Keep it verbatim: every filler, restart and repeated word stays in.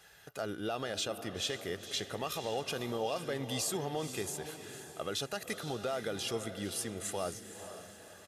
על למה ישבתי בשקט כשכמה חברות שאני מעורב בהן גייסו המון כסף, אבל שתקתי כמו דג על שווי גיוסי מופרז.